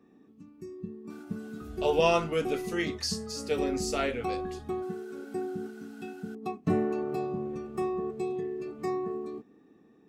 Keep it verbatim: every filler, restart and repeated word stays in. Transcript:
along with the freaks still inside of it.